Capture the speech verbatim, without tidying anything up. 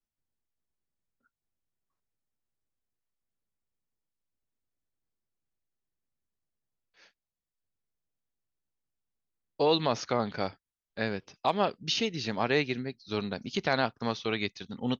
Olmaz kanka. Evet. Ama bir şey diyeceğim. Araya girmek zorundayım. İki tane aklıma soru getirdin.